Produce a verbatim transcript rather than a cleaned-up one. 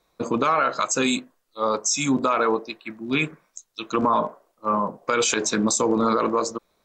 ударах, а це ці удари, от, які були, зокрема, перший цей масований удар двадцять